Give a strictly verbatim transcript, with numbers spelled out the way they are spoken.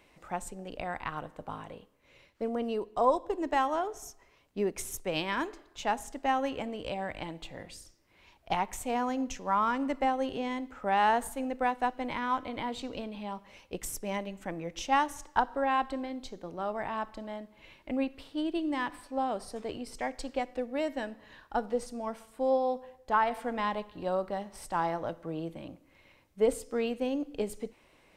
pressing the air out of the body. Then when you open the bellows, you expand, chest to belly, and the air enters. Exhaling, drawing the belly in, pressing the breath up and out, and as you inhale, expanding from your chest, upper abdomen to the lower abdomen, and repeating that flow so that you start to get the rhythm of this more full diaphragmatic yoga style of breathing. This breathing is